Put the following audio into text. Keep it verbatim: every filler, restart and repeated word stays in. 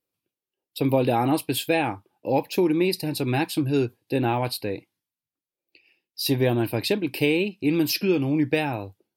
som voldte Anders besvær og optog det meste af hans opmærksomhed den arbejdsdag. Serverer man for eksempel kage, inden man skyder nogen i bæret,